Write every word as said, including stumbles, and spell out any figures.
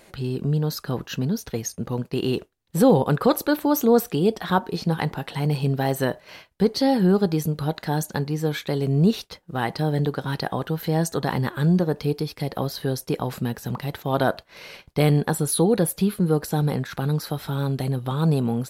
p coach dresden punkt de. So, und kurz bevor es losgeht, habe ich noch ein paar kleine Hinweise. Bitte höre diesen Podcast an dieser Stelle nicht weiter, wenn du gerade Auto fährst oder eine andere Tätigkeit ausführst, die Aufmerksamkeit fordert. Denn es ist so, dass tiefenwirksame Entspannungsverfahren deine Wahrnehmung